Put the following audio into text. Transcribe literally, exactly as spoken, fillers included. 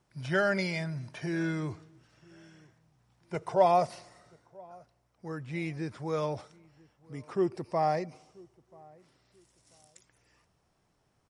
journeying to the cross where Jesus will be crucified.